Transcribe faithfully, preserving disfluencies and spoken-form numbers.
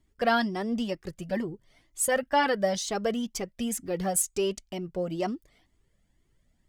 ಕ್ರ ನಂದಿಯ ಕೃತಿಗಳು ಸರ್ಕಾರದ ಶಬರಿ ಛತ್ತೀಸ್‌ಗಢ ಸ್ಟೇಟ್ ಎಂಪೋರಿಯಂ,